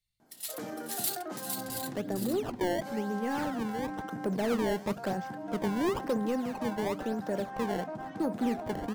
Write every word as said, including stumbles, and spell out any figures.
Потому что на меня немного поддавливал подкаст. Потому что мне нужно было о чем-то рассказать. Ну, плюс ко